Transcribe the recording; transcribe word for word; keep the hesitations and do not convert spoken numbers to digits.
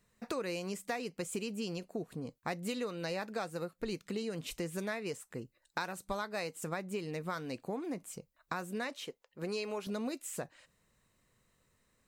которая не стоит посередине кухни, отделенной от газовых плит клеенчатой занавеской, а располагается в отдельной ванной комнате, а значит, в ней можно мыться